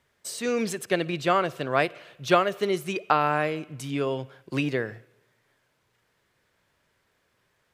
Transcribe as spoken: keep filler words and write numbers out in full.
assumes it's going to be Jonathan, right? Jonathan is the ideal leader.